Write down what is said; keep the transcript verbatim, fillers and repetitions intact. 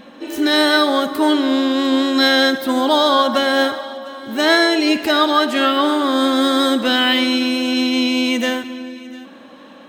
متنا وكنا ترابا ذلك رجع بعيد